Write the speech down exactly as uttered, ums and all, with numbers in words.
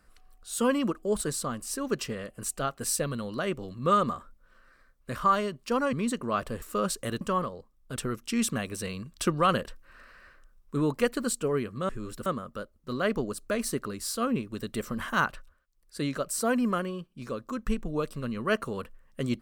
Sony would also sign Silverchair and start the seminal label Murmur. They hired Jono music writer first editor Donald, editor of Juice magazine, to run it. We will get to the story of Murmur, who was the Murmur, but the label was basically Sony with a different hat. So you got Sony money, you got good people working on your record, and you